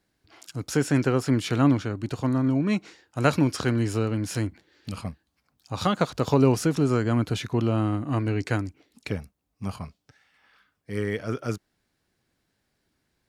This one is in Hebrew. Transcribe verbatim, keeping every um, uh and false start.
על בסיס האינטרסים שלנו, של הביטחון הלאומי, אנחנו צריכים להיזהר עם סין. נכון. אחר כך אתה יכול להוסיף לזה גם את השיקול האמריקני. כן, נכון. אז, אז